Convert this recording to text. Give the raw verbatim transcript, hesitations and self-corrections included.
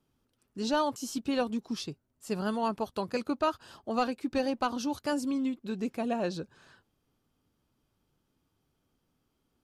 Déjà, anticiper l'heure du coucher. C'est vraiment important. Quelque part, on va récupérer par jour quinze minutes de décalage.